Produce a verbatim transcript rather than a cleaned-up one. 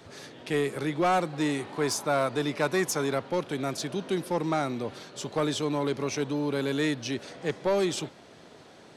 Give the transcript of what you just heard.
che riguardi questa delicatezza di rapporto innanzitutto informando su quali sono le procedure, le leggi e poi su